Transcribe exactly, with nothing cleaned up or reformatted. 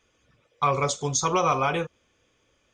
El responsable de l'àrea